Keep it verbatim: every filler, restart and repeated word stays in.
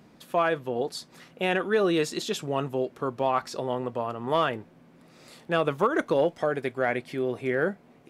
five volts, and it really is, it's just one volt per box along the bottom line. Now the vertical part of the Graticule here